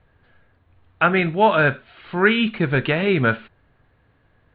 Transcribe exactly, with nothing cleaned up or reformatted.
I mean, what a freak of a game. A